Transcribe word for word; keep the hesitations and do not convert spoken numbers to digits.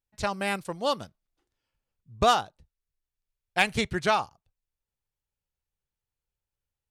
tell man from woman, but, and keep your job.